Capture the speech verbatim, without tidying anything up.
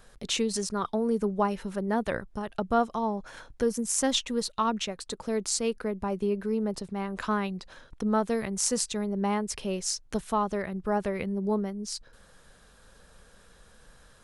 It chooses not only the wife of another, but, above all, those incestuous objects declared sacred by the agreement of mankind, the mother and sister in the man's case, the father and brother in the woman's.